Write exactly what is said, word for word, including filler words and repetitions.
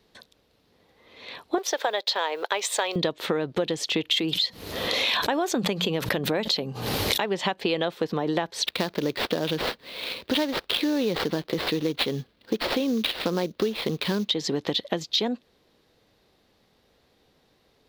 Once upon a time, I signed up for a Buddhist retreat. I wasn't thinking of converting. I was happy enough with my lapsed Catholic status. But I was curious about this religion, which seemed, from my brief encounters with it, as gentle